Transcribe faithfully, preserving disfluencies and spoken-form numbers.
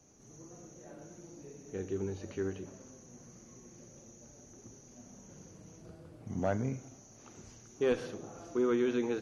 You're given a security. Money? Yes, we were using his